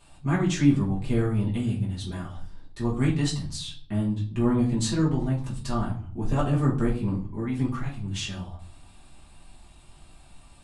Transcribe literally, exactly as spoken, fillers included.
My retriever will carry an egg in his mouth to a great distance and during a considerable length of time without ever breaking or even cracking the shell.